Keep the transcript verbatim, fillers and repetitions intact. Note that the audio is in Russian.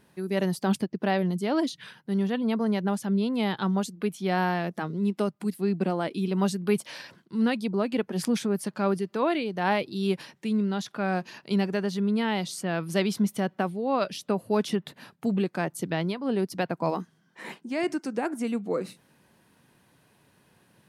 и уверенность в том, что ты правильно делаешь, но неужели не было ни одного сомнения, а может быть, я там не тот путь выбрала, или, может быть, многие блогеры прислушиваются к аудитории, да, и ты немножко иногда даже меняешься в зависимости от того, что хочет публика от тебя. Не было ли у тебя такого? Я иду туда, где любовь.